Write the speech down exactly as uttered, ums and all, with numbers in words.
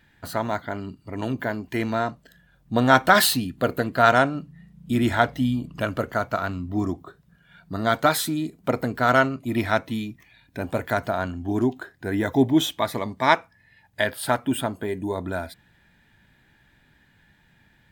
Sama akan merenungkan tema mengatasi pertengkaran, iri hati, dan perkataan buruk. Mengatasi pertengkaran, iri hati, dan perkataan buruk dari Yakobus pasal empat ayat satu sampai dua belas.